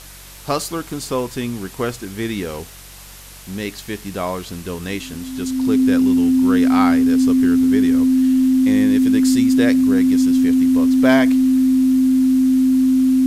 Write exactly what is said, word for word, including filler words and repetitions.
Hustler Consulting requested video makes fifty dollars in donations. Just click that little gray eye that's up here in the video, and if it exceeds that, Greg gets his fifty bucks back.